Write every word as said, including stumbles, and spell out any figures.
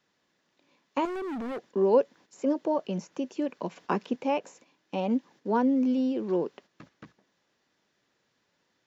Allanbrooke Road, Singapore Institute of Architects and Wan Lee Road.